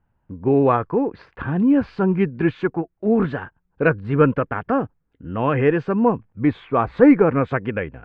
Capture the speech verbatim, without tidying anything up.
गोवाको स्थानीय सङ्गीत दृश्यको ऊर्जा र जीवन्तता त नहेरेसम्म विश्वासै गर्न सकिँदैन।